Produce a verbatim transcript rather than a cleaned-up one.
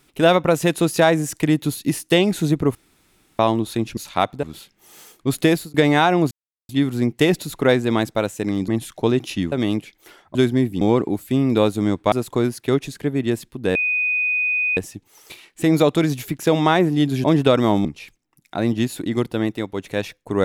que leva para as redes sociais escritos extensos e profundos nos sentimentos rápidos. Os textos ganharam os livros em Textos Cruéis Demais para serem lidos coletivamente. Em dois mil e vinte, Amor, O Fim, Dose Homeopática, as coisas que eu te escreveria se pudesse. Sem os autores de ficção mais lidos de Onde Dorme a Mente. Além disso, Igor também tem o podcast Cruel